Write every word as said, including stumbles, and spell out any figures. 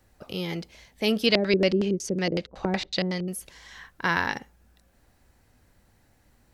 And thank you to everybody who submitted questions. Uh,